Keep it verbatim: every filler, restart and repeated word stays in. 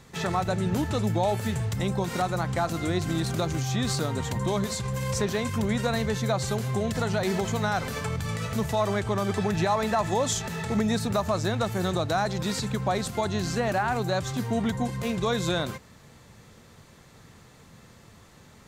chamada minuta do golpe, encontrada na casa do ex-ministro da Justiça, Anderson Torres, seja incluída na investigação contra Jair Bolsonaro. No Fórum Econômico Mundial em Davos, o ministro da Fazenda, Fernando Haddad, disse que o país pode zerar o déficit público em dois anos.